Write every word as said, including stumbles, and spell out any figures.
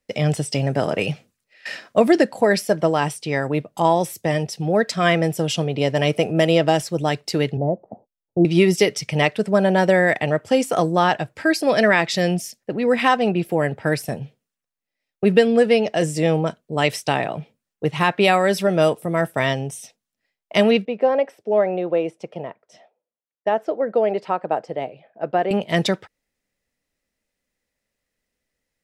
and sustainability. Over the course of the last year, we've all spent more time in social media than I think many of us would like to admit. We've used it to connect with one another and replace a lot of personal interactions that we were having before in person. We've been living a Zoom lifestyle with happy hours remote from our friends, and we've begun exploring new ways to connect. That's what we're going to talk about today, a budding enterprise.